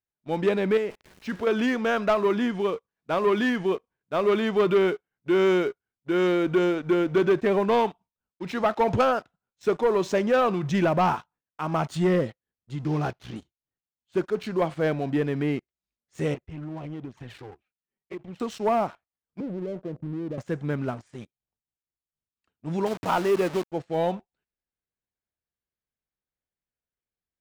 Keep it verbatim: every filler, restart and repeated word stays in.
Mon bien-aimé, tu peux lire même dans le livre, dans le livre, dans le livre de, de, de, de, de, de Deutéronome, où tu vas comprendre ce que le Seigneur nous dit là-bas en matière d'idolâtrie. Ce que tu dois faire, mon bien-aimé, c'est t'éloigner de ces choses. Et pour ce soir, nous voulons continuer dans cette même lancée. Nous voulons parler des autres formes